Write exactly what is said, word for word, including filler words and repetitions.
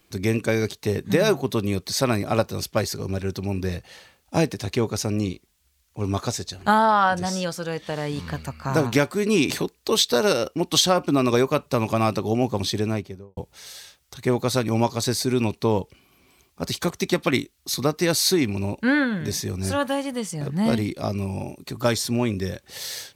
限界が来て、出会うことによってさらに新たなスパイスが生まれると思うんで、あえて竹岡さんに俺任せちゃう。ああ、何を揃えたらいいかとか、うん、だから逆にひょっとしたらもっとシャープなのが良かったのかなとか思うかもしれないけど、竹岡さんにお任せするのと、あと比較的やっぱり育てやすいものですよね、うん、それは大事ですよね。やっぱりあの今日外出も多いんで